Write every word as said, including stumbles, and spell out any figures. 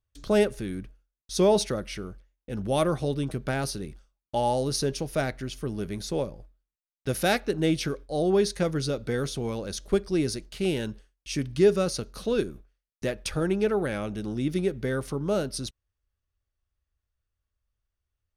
plant food, soil structure, and water holding capacity, all essential factors for living soil. The fact that nature always covers up bare soil as quickly as it can should give us a clue that turning it around and leaving it bare for months is